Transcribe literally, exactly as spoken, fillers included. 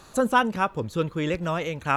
สั้นๆครับผมชวนคุยเล็กน้อยเองครับ